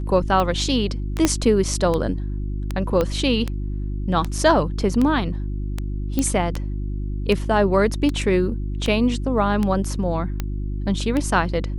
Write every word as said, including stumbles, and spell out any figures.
Quoth Al-Rashid, "This too is stolen." And quoth she, "Not so, 'tis mine." He said, "If thy words be true, change the rhyme once more." And she recited,